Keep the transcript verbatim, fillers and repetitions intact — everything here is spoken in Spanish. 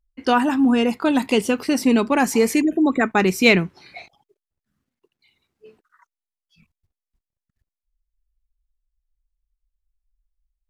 todas las mujeres con las que él se obsesionó, por así decirlo, como que aparecieron.